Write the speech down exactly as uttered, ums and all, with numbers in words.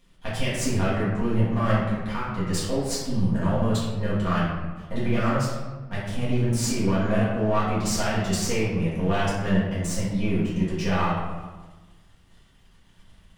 I can't see how your brilliant mind concocted this whole scheme in almost no time. And to be honest, I can't even see why Medical Walkie decided to save me at the last minute and send you to do the job.